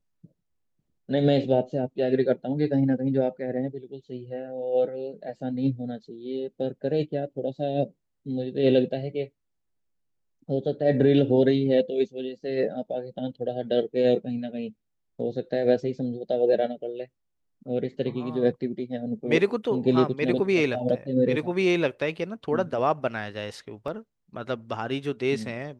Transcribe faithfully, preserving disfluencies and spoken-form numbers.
नहीं, मैं इस बात से आपकी एग्री करता हूँ कि कहीं ना कहीं जो आप कह रहे हैं बिल्कुल सही है, और ऐसा नहीं होना चाहिए, पर करे क्या थोड़ा सा। मुझे तो ये लगता है कि हो सकता है ड्रिल हो रही है तो इस वजह से अ, पाकिस्तान थोड़ा सा डर के, और कहीं ना कहीं हो सकता है वैसे ही समझौता वगैरह ना कर ले, और इस तरीके की जो हाँ, एक्टिविटी है उनको, मेरे को तो उनके लिए हाँ कुछ ना मेरे को कुछ भी यही प्रस्ताव लगता है, रखे मेरे मेरे को हिसाब भी से। यही लगता है कि ना थोड़ा हम्म। दबाव बनाया जाए इसके ऊपर। मतलब बाहरी जो देश हम्म। हैं